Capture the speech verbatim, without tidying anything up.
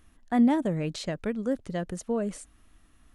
Another aged shepherd lifted up his voice.